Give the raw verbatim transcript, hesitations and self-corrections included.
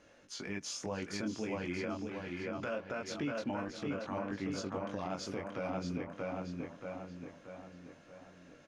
It's, it's like it's simply, like the, um, simply um, that that speaks that, more that to the properties of the plastic than